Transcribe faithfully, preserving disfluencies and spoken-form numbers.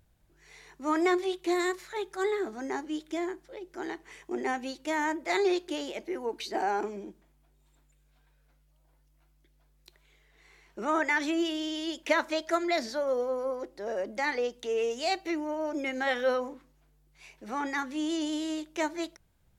On naviga frikola, on naviga frikola, on naviga daleki epiuksa. On naviga fait comme les autres, daleki epiu numéro. On naviga fait